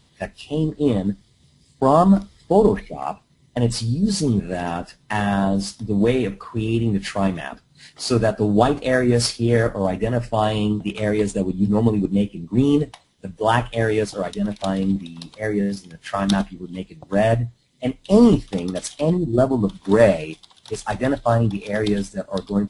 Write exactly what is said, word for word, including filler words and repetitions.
that came in from Photoshop, and it's using that as the way of creating the tri-map, so that the white areas here are identifying the areas that you normally would make in green, the black areas are identifying the areas in the tri-map you would make in red, and anything that's any level of gray is identifying the areas that are going